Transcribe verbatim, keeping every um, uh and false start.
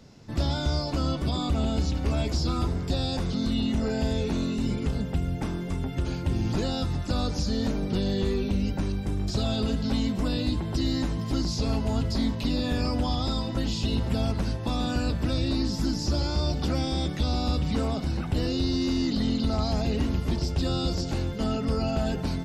Down upon us like some deadly rain, left us in pain, silently waited for someone to care, while machine gun fire plays the soundtrack of your daily life. It's just not right,